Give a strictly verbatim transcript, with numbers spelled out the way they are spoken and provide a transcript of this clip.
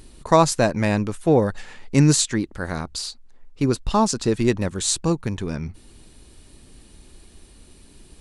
crossed that man before, in the street perhaps. He was positive he had never spoken to him.